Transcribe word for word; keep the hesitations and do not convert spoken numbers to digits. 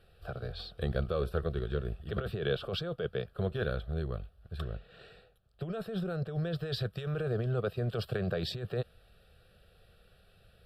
Tardes. Encantado de estar contigo, Jordi. ¿Qué prefieres, José o Pepe? Como quieras, me da igual, es igual. Tú naces durante un mes de septiembre de mil novecientos treinta y siete...